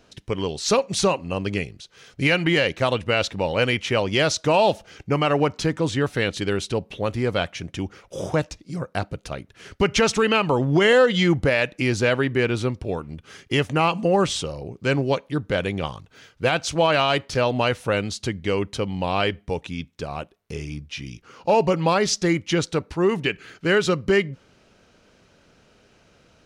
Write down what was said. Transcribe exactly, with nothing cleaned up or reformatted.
to put a little something something on the games. The N B A, college basketball, N H L, yes, golf. No matter what tickles your fancy, there is still plenty of action to whet your appetite. But just remember, where you bet is every bit as important, if not more so, than what you're betting on. That's why I tell my friends to go to my bookie dot a g. Oh, but my state just approved it. There's a big